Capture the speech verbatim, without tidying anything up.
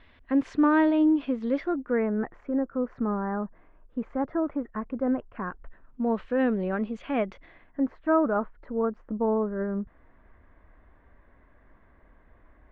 And smiling his little grim, cynical smile, he settled his academic cap more firmly on his head and strolled off towards the ballroom.